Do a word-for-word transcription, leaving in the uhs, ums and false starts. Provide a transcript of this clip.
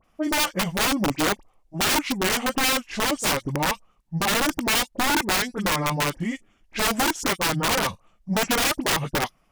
એના અહેવાલ મુજબ વર્ષ બે હજાર છ સાતમાં ભારતમાં કુલ બેંક નાણાંમાંથી ચોવીસ ટકા નાણાં ગુજરાતમાં હતા।